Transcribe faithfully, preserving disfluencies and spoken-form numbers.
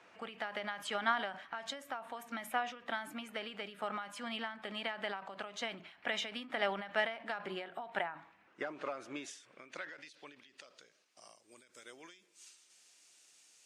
securitate națională. Acesta a fost mesajul transmis de liderii formațiunii la întâlnirea de la Cotroceni. Președintele U N P R, Gabriel Oprea. I-am transmis întreaga disponibilitate a U N P R-ului